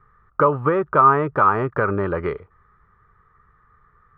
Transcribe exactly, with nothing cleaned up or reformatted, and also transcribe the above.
کوے کائیں کائیں کرنے لگے۔